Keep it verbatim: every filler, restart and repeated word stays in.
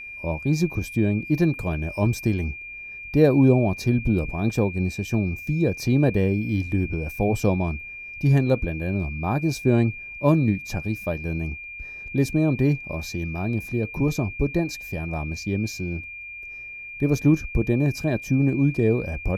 og risikostyring i den grønne omstilling. Derudover tilbyder brancheorganisationen fire temadage i løbet af forsommeren. De handler blandt andet om markedsføring og ny tarifvejledning. Læs mere om det og se mange flere kurser på Dansk Fjernvarmes hjemmeside. Det var slut på denne treogtyvende udgave af podcast.